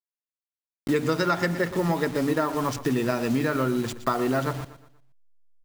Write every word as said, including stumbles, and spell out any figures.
Y entonces la gente es como que te mira con hostilidad, de mira los espabilados.